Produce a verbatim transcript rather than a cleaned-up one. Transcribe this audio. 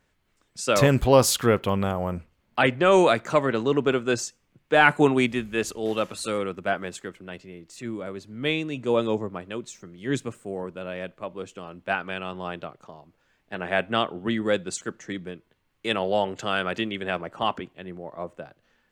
So ten plus script on that one. I know I covered a little bit of this back when we did this old episode of the Batman script from nineteen eighty-two. I was mainly going over my notes from years before that I had published on batman online dot com, and I had not reread the script treatment in a long time. I didn't even have my copy anymore of that.